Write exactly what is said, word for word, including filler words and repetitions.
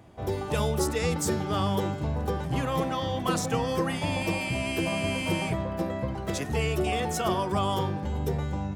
Don't stay too long, you don't know my story, but you think it's all wrong.